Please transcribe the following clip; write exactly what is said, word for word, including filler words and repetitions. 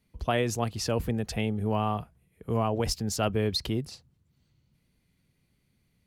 players like yourself in the team who are who are Western Suburbs kids?